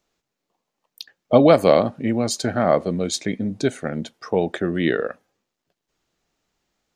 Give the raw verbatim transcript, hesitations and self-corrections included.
However, he was to have a mostly indifferent pro career.